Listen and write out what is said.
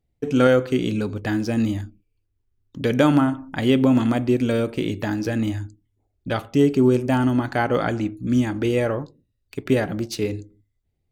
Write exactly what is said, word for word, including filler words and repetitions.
loyo ki i lobo Tanzania. Dodoma aye boma madit loyo ki i Tanzania, dok tye ki wel dano makato alip mia abiro ki pyera abicel.